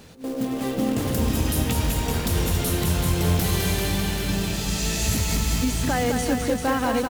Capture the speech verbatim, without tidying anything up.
Israël se prépare avec